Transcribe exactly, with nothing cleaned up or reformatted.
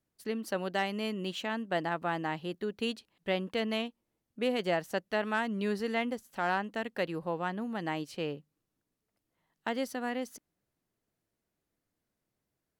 મુસ્લિમ સમુદાયને નિશાન બનાવવાના હેતુથી જ બ્રેન્ટને બે હજાર સત્તરમાં ન્યૂઝીલેન્ડ સ્થળાંતર કર્યું હોવાનું મનાય છે. આજે સવારે